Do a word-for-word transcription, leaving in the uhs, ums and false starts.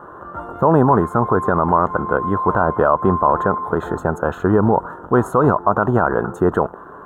总理莫里森会见了墨尔本的医护代表，并保证会实现在十月末为所有澳大利亚人接种。